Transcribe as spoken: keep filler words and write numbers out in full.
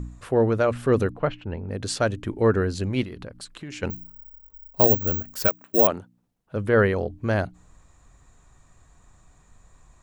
for without further questioning they decided to order his immediate execution, all of them except one, a very old man.